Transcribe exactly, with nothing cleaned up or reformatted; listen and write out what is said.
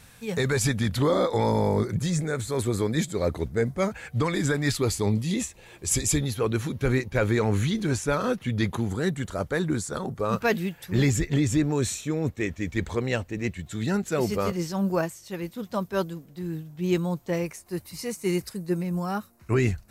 Eh ben c'était toi en dix-neuf cent soixante-dix, je te raconte même pas. Dans les années soixante-dix, c'est, c'est une histoire de fou. T'avais, t'avais envie de ça? Tu découvrais, tu te rappelles de ça ou pas? Pas du tout. Les, les émotions, tes, tes, tes premières T D, tu te souviens de ça ou pas? C'était des angoisses. J'avais tout le temps peur d'oublier mon texte. Tu sais, c'était des trucs de mémoire. Oui.